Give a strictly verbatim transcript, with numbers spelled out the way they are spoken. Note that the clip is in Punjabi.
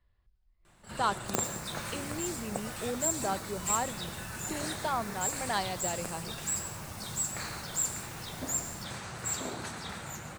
ਤਾਕੀ ਇੰਨੀ ਦਿਨੀਂ ਓਣਮ ਦਾ ਤਿਉਹਾਰ ਵੀ ਧੂਮਧਾਮ ਨਾਲ ਮਨਾਇਆ ਜਾ ਰਿਹਾ ਹੈ।